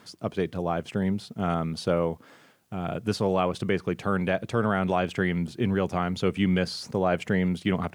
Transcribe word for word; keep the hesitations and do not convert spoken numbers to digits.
update to live streams. Um, so uh, this will allow us to basically turn da- turn around live streams in real time. So if you miss the live streams, you don't have